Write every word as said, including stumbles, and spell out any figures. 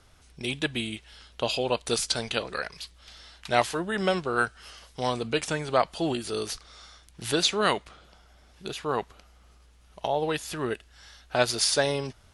need to be to hold up this ten kilograms. Now, if we remember, one of the big things about pulleys is this rope, this rope, all the way through it, has the same